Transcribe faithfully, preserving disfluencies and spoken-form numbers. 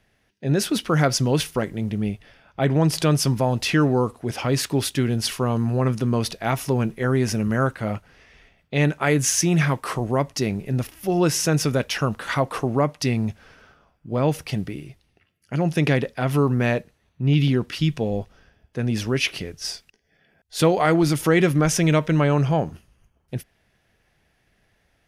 And this was perhaps most frightening to me. I'd once done some volunteer work with high school students from one of the most affluent areas in America, and I had seen how corrupting, in the fullest sense of that term, how corrupting wealth can be. I don't think I'd ever met needier people than these rich kids. So I was afraid of messing it up in my own home.